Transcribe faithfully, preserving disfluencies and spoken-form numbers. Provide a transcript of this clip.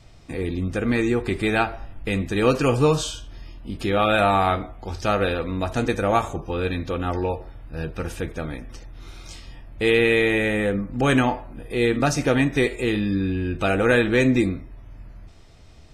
el intermedio que queda entre otros dos y que va a costar bastante trabajo poder entonarlo eh, perfectamente. Eh, bueno, eh, básicamente el, para lograr el bending